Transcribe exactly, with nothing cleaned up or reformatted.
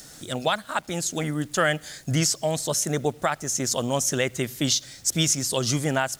And what happens when you return these unsustainable practices or non-selective fish species or juvenile species